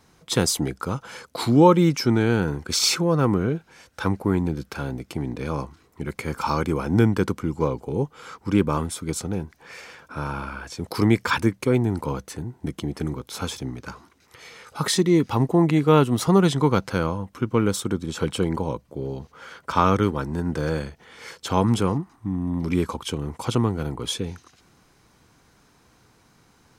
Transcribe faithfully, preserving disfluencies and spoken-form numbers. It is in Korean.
지 않습니까? 구월이 주는 그 시원함을 담고 있는 듯한 느낌인데요. 이렇게 가을이 왔는데도 불구하고 우리의 마음속에서는 아, 지금 구름이 가득 껴있는 것 같은 느낌이 드는 것도 사실입니다. 확실히 밤 공기가 좀 서늘해진 것 같아요. 풀벌레 소리들이 절정인 것 같고 가을은 왔는데 점점 음, 우리의 걱정은 커져만 가는 것이